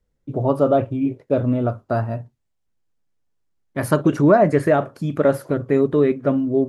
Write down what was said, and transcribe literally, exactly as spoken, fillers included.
बहुत ज्यादा हीट करने लगता है। ऐसा कुछ हुआ है जैसे आप की प्रेस करते हो तो एकदम वो